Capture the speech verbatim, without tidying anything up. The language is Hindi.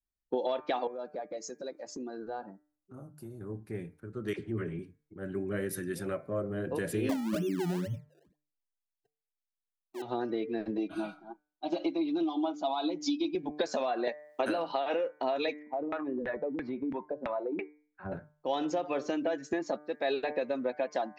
वो और क्या होगा क्या कैसे, तो लाइक ऐसी मजेदार है। ओके ओके, फिर तो देखनी पड़ेगी। मैं लूंगा ये सजेशन आपका, और मैं जैसे ही हाँ देखना देखना। अच्छा ये तो ये तो नॉर्मल सवाल है, जीके की बुक का सवाल है, मतलब हर हर लाइक हर बार मिल जाएगा। तो जीके की बुक का सवाल है ये, हाँ। कौन सा पर्सन था जिसने सबसे पहला कदम रखा चांद